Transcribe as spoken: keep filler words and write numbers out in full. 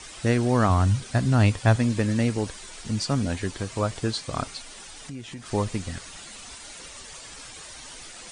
Day wore on. At night, having been enabled in some measure to collect his thoughts, he issued forth again.